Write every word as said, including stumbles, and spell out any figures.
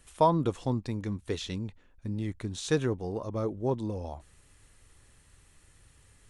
fond of hunting and fishing, and knew considerable about wood lore.